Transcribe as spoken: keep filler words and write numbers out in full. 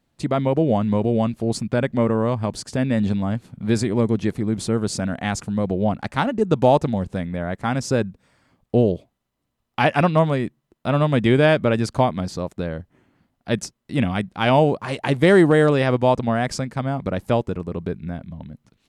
To you by Mobil one. Mobil one full synthetic motor oil helps extend engine life. Visit your local Jiffy Lube service center. Ask for Mobil one. I kind of did the Baltimore thing there. I kind of said, "Oh, I, I don't normally, I don't normally do that, but I just caught myself there." It's you know, I I all I, I very rarely have a Baltimore accent come out, but I felt it a little bit in that moment.